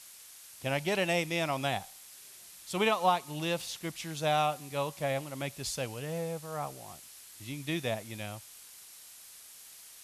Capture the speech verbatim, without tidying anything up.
Can I get an amen on that? So we don't like lift scriptures out and go, okay, I'm going to make this say whatever I want. Because you can do that, you know.